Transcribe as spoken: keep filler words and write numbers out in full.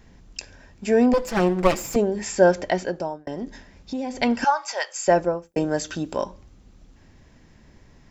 During the time that Singh served as a doorman, he has encountered several famous people.